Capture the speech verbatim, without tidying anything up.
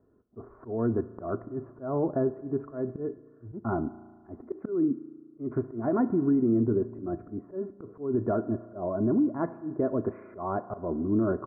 before the darkness fell, as he describes it. Mm-hmm. Um, I think it's really interesting. I might be reading into this too much, but he says before the darkness fell, and then we actually get like a shot of a lunar eclipse